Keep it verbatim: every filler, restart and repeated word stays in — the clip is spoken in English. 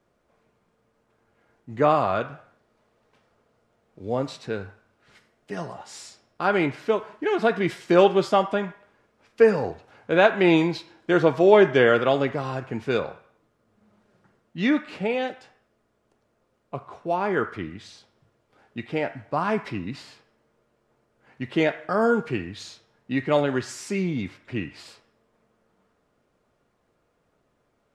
God wants to fill us. I mean, fill. You know what it's like to be filled with something? Filled. And that means there's a void there that only God can fill. You can't acquire peace. You can't buy peace. You can't earn peace. You can only receive peace.